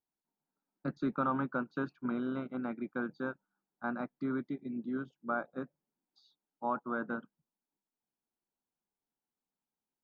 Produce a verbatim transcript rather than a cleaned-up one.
Its economy consists mainly in agriculture, an activity induced by its hot weather.